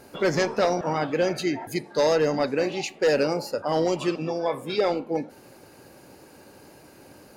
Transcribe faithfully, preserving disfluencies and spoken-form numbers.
Representa uma grande vitória, uma grande esperança, onde não havia um